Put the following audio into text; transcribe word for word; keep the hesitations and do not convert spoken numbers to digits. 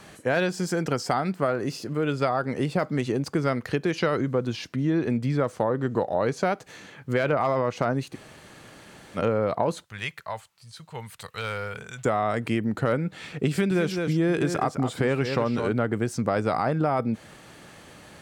Ja, das ist interessant, weil ich würde sagen, ich habe mich insgesamt kritischer über das Spiel in dieser Folge geäußert, werde aber wahrscheinlich äh, Ausblick auf die Zukunft äh, da geben können. Ich finde, ich das, finde Spiel das Spiel ist atmosphärisch, ist atmosphärisch schon in einer gewissen Weise einladend.